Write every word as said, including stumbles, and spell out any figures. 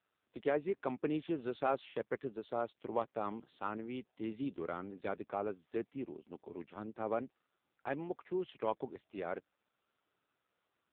تِکیازِ کمپنی چھِ زٕ ساس شےٚ پٮ۪ٹھ زٕ ساس تُرٛواہ تام ثانوی تیزی دوران زِیٛادٕ کالَس ذٲتی روزنُک رجحان تھاوان۔ اَمہِ مۄکھٕ چھُ سٹاکُک اختیار